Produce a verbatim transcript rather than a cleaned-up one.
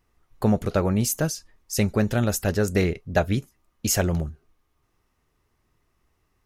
Como protagonistas se encuentran las tallas de David y Salomón.